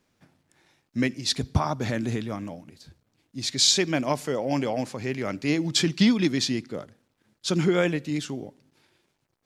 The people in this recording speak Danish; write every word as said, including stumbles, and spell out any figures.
Men I skal bare behandle Helligånden ordentligt. I skal simpelthen opføre ordentligt oven for Helligånden. Det er utilgiveligt, hvis I ikke gør det. Sådan hører jeg lidt Jesu ord.